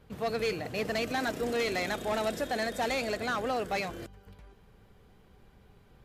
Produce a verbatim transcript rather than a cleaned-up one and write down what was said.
போகவே இல்லை. நேற்று நைட்லாம் நான் தூங்கவே இல்லை. ஏன்னா போன வருஷத்தை நினைச்சாலே எங்களுக்குலாம் அவ்வளோ ஒரு பயம்.